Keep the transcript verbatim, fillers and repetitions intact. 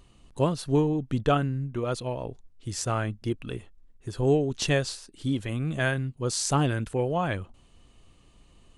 God's will be done to us all. He sighed deeply, his whole chest heaving, and was silent for a while.